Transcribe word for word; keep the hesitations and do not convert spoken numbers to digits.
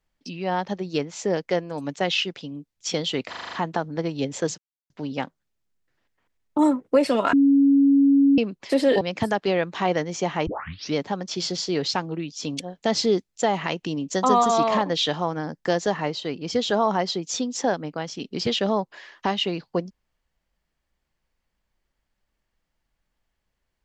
鱼啊，它的颜色跟我们在视频潜水看到的那个颜色是不一样。哦，为什么啊？就是我们看到别人拍的那些海底，他们其实是有上滤镜的，但是在海底你真正自己看的哦，时候呢，隔着海水，有些时候海水清澈没关系，有些时候海水浑